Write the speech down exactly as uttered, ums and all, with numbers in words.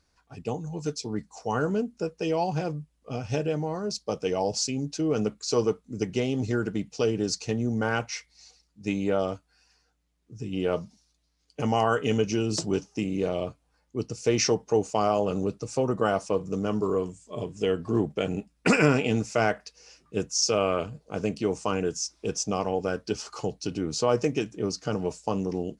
I don't know if it's a requirement that they all have uh, head M Rs, but they all seem to. And the, so the, the game here to be played is, can you match the, uh, the uh, M R images with the, uh, with the facial profile and with the photograph of the member of, of their group. And in fact, it's, uh, I think you'll find it's, it's not all that difficult to do. So I think it, it was kind of a fun little